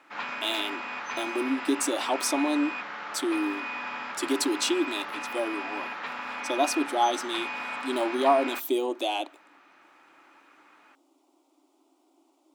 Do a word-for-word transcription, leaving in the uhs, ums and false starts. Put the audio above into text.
And and when you get to help someone to to get to achievement, it's very rewarding. So that's what drives me. You know, we are in a field that